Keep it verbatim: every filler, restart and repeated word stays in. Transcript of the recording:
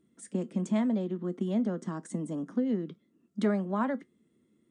get contaminated with the endotoxins include during water